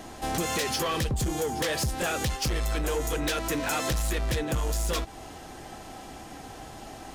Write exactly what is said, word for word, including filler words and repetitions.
Put that drama to a rest. Stop tripping over nothing. I've been sipping on something.